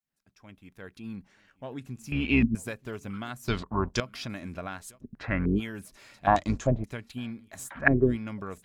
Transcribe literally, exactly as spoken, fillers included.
twenty thirteen, what we can see is that there's a massive reduction in the last ten years. Uh, in twenty thirteen, a staggering number of